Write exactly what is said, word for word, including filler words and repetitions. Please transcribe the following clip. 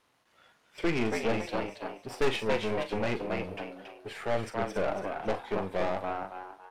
Three years later, the station was moved to Maplewood, with Franz Gitter at Lochinvar.